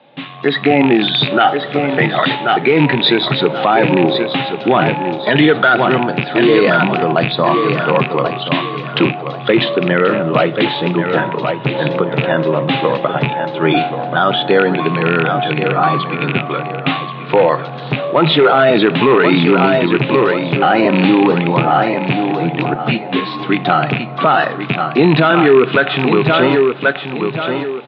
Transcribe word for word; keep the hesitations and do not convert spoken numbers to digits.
This game is not this game faint-hearted. The game consists of five rules. One, enter your bathroom at three a m with the lights off and the door closed. Two, face the mirror and light a single candle, and put the candle on the floor behind you. Three, now stare into the mirror until your eyes begin to blur. Four, once your eyes are blurry, you need to repeat, I am you and you are I am you, and to repeat this three times. Five, in time your reflection will change. Your reflection will change.